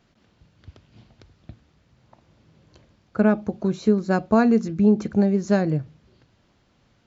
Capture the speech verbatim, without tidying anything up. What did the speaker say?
краб укусил за палец бинтик навязали